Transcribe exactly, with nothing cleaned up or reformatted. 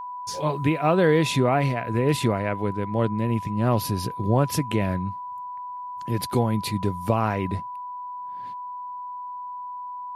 Well, the other issue I have, the issue I have with it more than anything else is, once again, it's going to divide